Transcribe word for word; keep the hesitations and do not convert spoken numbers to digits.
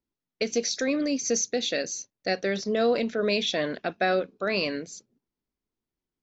It's extremely suspicious that there's no information about brains.